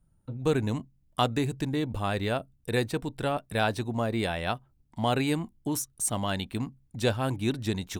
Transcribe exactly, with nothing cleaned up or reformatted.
അക്ബറിനും അദ്ദേഹത്തിന്റെ ഭാര്യ രജപുത്ര രാജകുമാരിയായ മറിയം ഉസ് സമാനിക്കും ജഹാംഗീർ ജനിച്ചു.